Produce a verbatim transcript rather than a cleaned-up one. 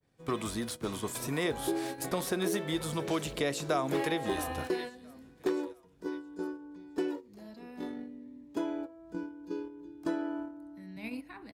produzidos pelos oficineiros, estão sendo exibidos no podcast da Alma Entrevista.